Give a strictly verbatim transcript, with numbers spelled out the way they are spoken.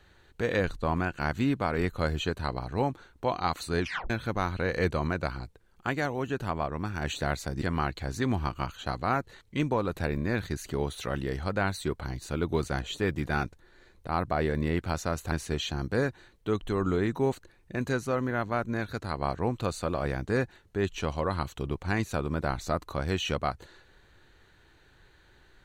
به اقدام قوی برای کاهش تورم با افزایش نرخ بهره ادامه دهد. اگر اوج تورم هشت درصدی مرکزی محقق شود، این بالاترین نرخی است که استرالیایی‌ها در سی و پنج سال گذشته دیدند. در بیانیه‌ای پس از سه شنبه، دکتر لویی گفت انتظار می‌رود نرخ تورم تا سال آینده به چهار و هفتاد و پنج صدم درصد کاهش یابد.